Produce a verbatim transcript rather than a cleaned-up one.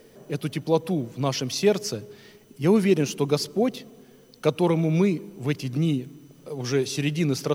эту теплоту в нашем сердце, я уверен, что Господь, которому мы в эти дни уже середины страстной